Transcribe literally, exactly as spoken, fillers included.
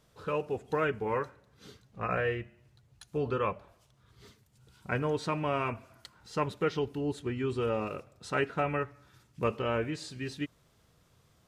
help of pry bar, I pulled it up. I know some uh, some special tools we use a side hammer, but uh, this this